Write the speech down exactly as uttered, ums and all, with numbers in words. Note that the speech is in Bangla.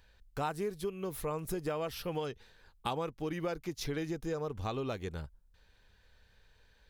কাজের জন্য ফ্রান্সে যাওয়ার সময় আমার পরিবারকে ছেড়ে যেতে আমার ভালো লাগে না।